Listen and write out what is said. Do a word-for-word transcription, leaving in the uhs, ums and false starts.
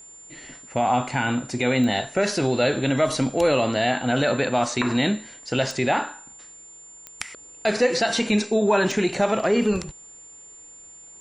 for our can to go in there. First of all though, we're going to rub some oil on there and a little bit of our seasoning. So let's do that. Okay, so that chicken's all well and truly covered. I even